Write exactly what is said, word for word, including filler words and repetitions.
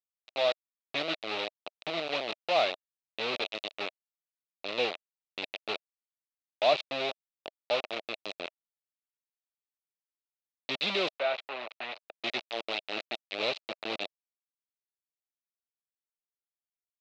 Did you know fast growing trees are the biggest global industry in the U S before the